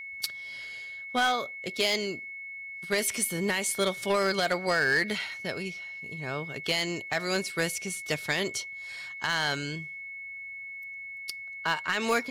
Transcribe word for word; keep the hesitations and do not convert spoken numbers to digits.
Well, again, risk is a nice little four-letter word that we, you know, again, everyone's risk is different. Um, I'm working